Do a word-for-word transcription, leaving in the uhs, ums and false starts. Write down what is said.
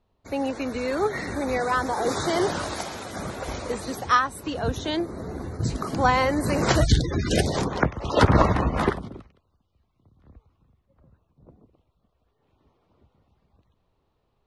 thing you can do when you're around the ocean is just ask the ocean to cleanse and cleanse.